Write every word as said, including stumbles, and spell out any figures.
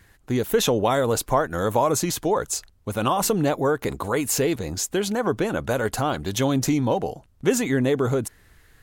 the official wireless partner of Odyssey Sports. With an awesome network and great savings, there's never been a better time to join T-Mobile. Visit your neighborhood